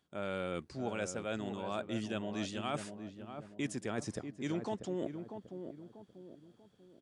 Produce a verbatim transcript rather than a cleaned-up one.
Euh, pour euh, la savane, pour on aura savane, évidemment on des girafes, des girafes et cetera, et cetera. Et donc, quand on,